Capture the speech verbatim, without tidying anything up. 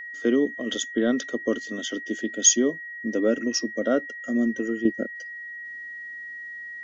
Fer-ho els aspirants que portin la certificació d'haver-lo superat amb anterioritat.